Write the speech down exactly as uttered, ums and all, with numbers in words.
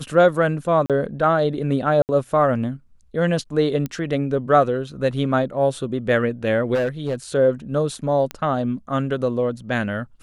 Reverend Father died in the Isle of Farne, earnestly entreating the brothers that he might also be buried there, where he had served no small time under the Lord's banner,